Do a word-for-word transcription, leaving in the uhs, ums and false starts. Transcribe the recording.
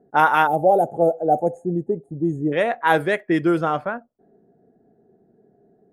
à, à avoir la, pro, la proximité que tu désirais avec tes deux enfants?